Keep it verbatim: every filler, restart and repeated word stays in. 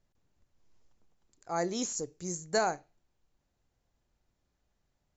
алиса пизда